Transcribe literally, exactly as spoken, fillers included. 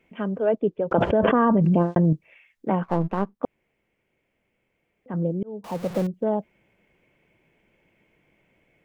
ทำธุรกิจเกี่ยวกับเสื้อผ้าเหมือนกันแต่ของตั๊กก็สำเร็จรูปเขาจะเป็นเสื้อ